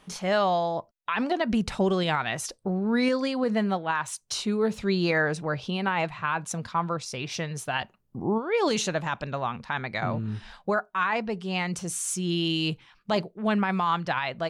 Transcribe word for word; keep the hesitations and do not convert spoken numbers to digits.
till, I'm going to be totally honest, really within the last two or three years where he and I have had some conversations that really should have happened a long time ago, mm. where I began to see, like when my mom died, like